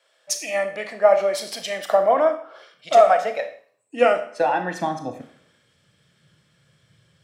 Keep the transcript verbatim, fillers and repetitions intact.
And big congratulations to James Carmona. He took uh, my ticket. Yeah. So I'm responsible for